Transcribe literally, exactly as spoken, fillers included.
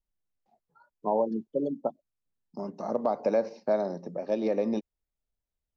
ما هو المشكله انت، ما انت اربعة آلاف فعلا هتبقى غاليه، لان